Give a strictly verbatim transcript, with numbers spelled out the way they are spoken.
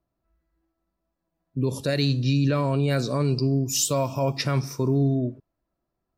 دختری گیلانی از آن روستاها کم فروغ،